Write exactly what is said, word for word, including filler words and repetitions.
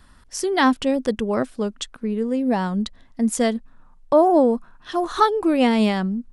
Soon after, the dwarf looked greedily round and said, "Oh, how hungry I am!